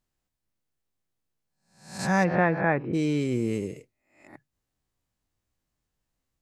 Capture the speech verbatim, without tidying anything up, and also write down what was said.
ใช่ใช่ใช่ที่